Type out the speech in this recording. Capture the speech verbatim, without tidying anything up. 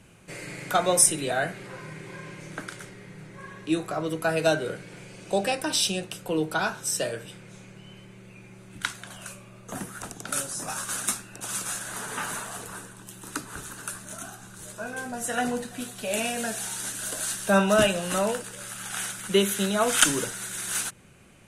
cabo auxiliar e o cabo do carregador. Qualquer caixinha que colocar serve. Vamos lá. Ah, mas ela é muito pequena. Tamanho não define a altura.